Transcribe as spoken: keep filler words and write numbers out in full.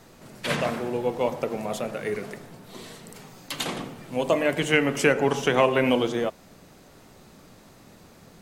Jotain kuuluuko kohta, kun mä sain tämän irti. Muutamia kysymyksiä kurssihallinnollisia.